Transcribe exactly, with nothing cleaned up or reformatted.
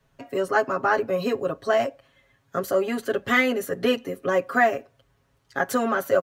It feels like my body been hit with a plaque. I'm so used to the pain, it's addictive, like crack. I tune myself